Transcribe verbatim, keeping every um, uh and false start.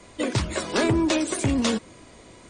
When destiny